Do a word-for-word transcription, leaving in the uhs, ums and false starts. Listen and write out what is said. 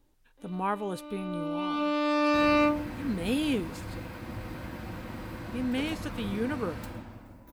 The marvelous being you are. Be amazed. Be amazed at the universe.